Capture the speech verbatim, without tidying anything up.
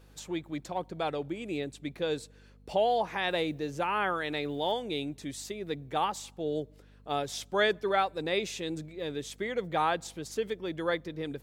Last week we talked about obedience because Paul had a desire and a longing to see the gospel uh, spread throughout the nations. The Spirit of God specifically directed him to